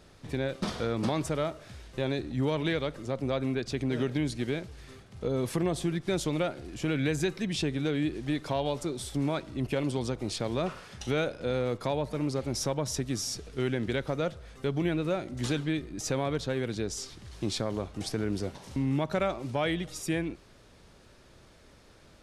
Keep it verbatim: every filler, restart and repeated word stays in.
Yine e, mantara yani yuvarlayarak zaten daha demin de çekimde evet. gördüğünüz gibi e, fırına sürdükten sonra şöyle lezzetli bir şekilde bir, bir kahvaltı sunma imkanımız olacak inşallah. Ve e, kahvaltılarımız zaten sabah sekiz, öğlen bire kadar ve bunun yanında da güzel bir semaver çayı vereceğiz inşallah müşterilerimize. Makara bayilik isteyen